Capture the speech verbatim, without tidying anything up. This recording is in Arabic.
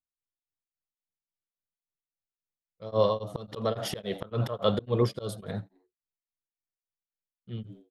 آه، فأنت ما لكش يعني فاللي أنت هتقدّمه ما لوش لازمة يعني. إمم.